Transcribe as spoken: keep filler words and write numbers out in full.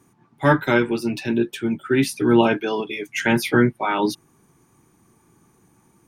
Parchive was intended to increase the reliability of transferring files.